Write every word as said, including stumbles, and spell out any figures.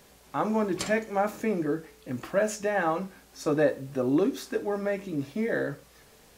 I'm going to take my finger and press down so that the loops that we're making here